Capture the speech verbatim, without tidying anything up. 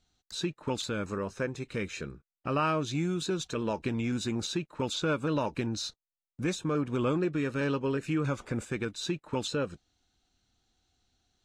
S Q L Server Authentication allows users to log in using S Q L Server logins. This mode will only be available if you have configured S Q L Server.